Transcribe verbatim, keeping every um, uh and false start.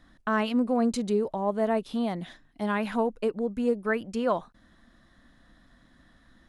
I am going to do all that I can, and I hope it will be a great deal.